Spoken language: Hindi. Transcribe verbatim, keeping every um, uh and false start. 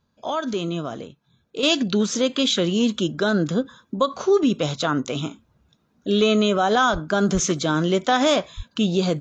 और देने वाले एक दूसरे के शरीर की गंध बखूबी पहचानते हैं। लेने वाला गंध से जान लेता है कि यह